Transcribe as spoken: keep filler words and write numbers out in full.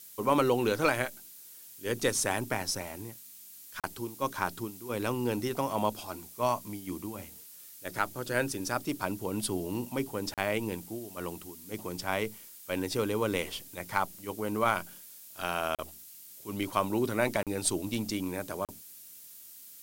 ผลว่ามันลงเหลือเท่าไหร่ฮะเหลือ เจ็ดแสน แปดแสน เนี่ยขาดทุนก็ขาดทุนด้วยแล้วเงินที่ต้องเอามาผ่อนก็มีอยู่ด้วยนะครับเพราะฉะนั้นสินทรัพย์ที่ผันผวนสูงไม่ควรใช้เงินกู้มาลงทุนไม่ควรใช้ financial leverage นะครับยกเว้นว่าคุณมีความรู้ทางด้านการเงินสูงจริงๆนะแต่ว่า